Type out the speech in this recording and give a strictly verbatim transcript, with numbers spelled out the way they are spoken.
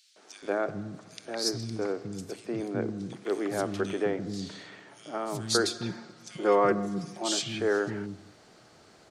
that that is the, the theme that, that we have for today. Um, first, though, I want to share